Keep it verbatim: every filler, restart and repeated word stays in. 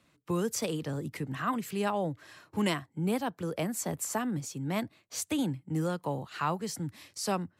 Bådteatret i København i flere år. Hun er netop blevet ansat sammen med sin mand, Sten Nedergaard Haugesen, som